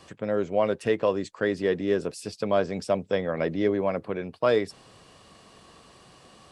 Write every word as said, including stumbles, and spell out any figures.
Entrepreneurs want to take all these crazy ideas of systemizing something or an idea we want to put in place